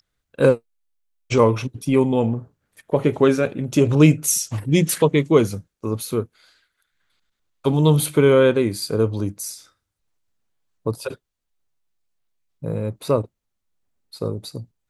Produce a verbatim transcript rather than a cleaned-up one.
ah, jogos, metia o nome, qualquer coisa, e metia Blitz, Blitz qualquer coisa, estás a perceber? Como o nome superior era isso, era Blitz. Pode ser? É pesado, pesado, é pesado.